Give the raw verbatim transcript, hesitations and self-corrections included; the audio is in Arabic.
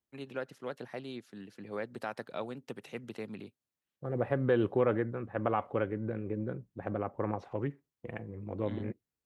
لي دلوقتي في الوقت الحالي في ال في الهوايات بتاعتك أو أنت بتحب تعمل إيه؟ انا بحب الكوره جدا، بحب العب كوره جدا جدا، بحب العب كوره مع اصحابي. يعني الموضوع إمم.